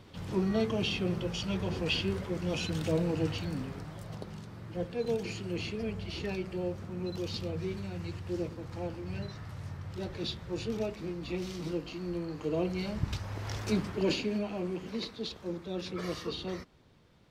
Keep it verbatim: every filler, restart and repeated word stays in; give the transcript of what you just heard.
wspólnego świątecznego posiłku w naszym domu rodzinnym. Dlatego przynosimy dzisiaj do pobłogosławienia niektóre pokarmy, jakie spożywać będziemy w rodzinnym gronie i prosimy, aby Chrystus obdarzył nasze serce